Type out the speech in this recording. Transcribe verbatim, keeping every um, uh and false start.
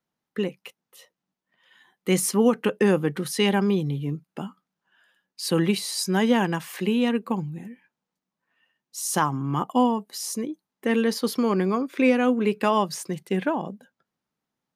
bläckt. Det är svårt att överdosera minigympa, så lyssna gärna fler gånger. Samma avsnitt eller så småningom flera olika avsnitt i rad.